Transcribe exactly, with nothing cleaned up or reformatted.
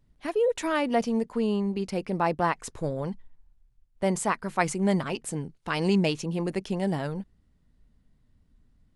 Have you tried letting the queen be taken by Black's pawn, then sacrificing the knights and finally mating him with the king alone?